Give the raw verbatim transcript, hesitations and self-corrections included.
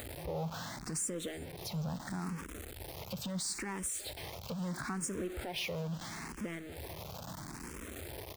decision to let go. If you're stressed, if you're constantly pressured, then